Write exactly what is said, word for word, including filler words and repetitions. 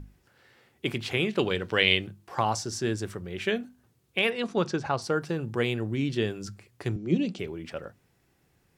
It can change the way the brain processes information and influences how certain brain regions c- communicate with each other.